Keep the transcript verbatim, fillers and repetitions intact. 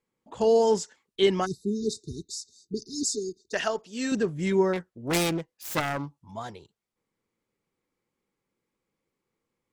calls in my foolish picks, but also to help you, the viewer, win some money.